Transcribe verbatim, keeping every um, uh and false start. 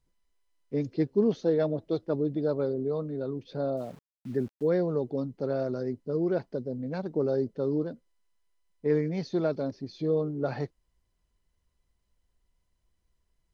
en que cruza, digamos, toda esta política de rebelión y la lucha del pueblo contra la dictadura hasta terminar con la dictadura, el inicio de la transición, las